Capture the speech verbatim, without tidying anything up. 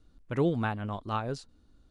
But all men are not liars.